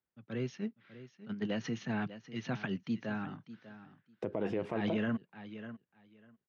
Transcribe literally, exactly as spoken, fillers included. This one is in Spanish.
me parece, donde le hace esa, esa faltita ¿Te parecía a falta? Gerard, a Gerard, a Gerard